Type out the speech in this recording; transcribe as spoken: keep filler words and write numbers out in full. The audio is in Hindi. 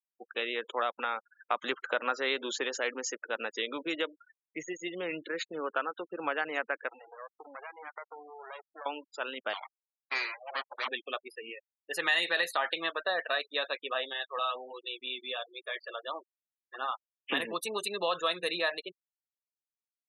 करियर थोड़ा अपना अपलिफ्ट करना चाहिए, दूसरे साइड में शिफ्ट करना चाहिए, क्योंकि जब किसी चीज में इंटरेस्ट नहीं होता ना तो फिर मजा नहीं आता करने में, तो मजा नहीं आता तो लाइफ लॉन्ग चल नहीं पाएगा। बिल्कुल आपकी सही है। जैसे मैंने पहले स्टार्टिंग में पता है ट्राई किया था कि भाई मैं थोड़ा वो नेवी भी आर्मी साइड चला जाऊं, है ना। मैंने कोचिंग कोचिंग भी बहुत ज्वाइन करी यार, लेकिन